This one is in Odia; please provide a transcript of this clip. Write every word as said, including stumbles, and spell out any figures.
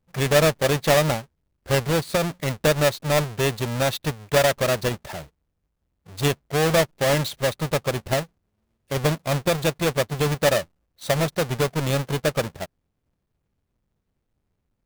କ୍ରୀଡ଼ାର ପରିଚାଳନା ଫେଡେରେସନ୍ ଇଣ୍ଟରନ୍ୟାସନାଲ ଦେ ଜିମ୍ନାଷ୍ଟିକ୍ ଦ୍ୱାରା କରାଯାଇଥାଏ, ଯିଏ କୋଡ୍ ଅଫ୍ ପଏଣ୍ଟସ୍ ପ୍ରସ୍ତୁତ କରିଥାଏ ଏବଂ ଅନ୍ତର୍ଜାତୀୟ ପ୍ରତିଯୋଗିତାର ସମସ୍ତ ଦିଗକୁ ନିୟନ୍ତ୍ରିତ କରିଥାଏ।